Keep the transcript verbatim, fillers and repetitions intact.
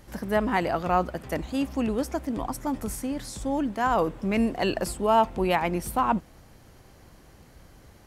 استخدامها لأغراض التنحيف، واللي وصلت إنه أصلا تصير سولد أوت من الأسواق، ويعني صعب